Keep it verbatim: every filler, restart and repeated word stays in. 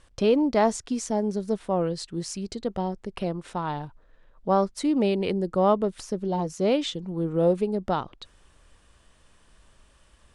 Ten dusky sons of the forest were seated about the campfire, while two men in the garb of civilization were roving about.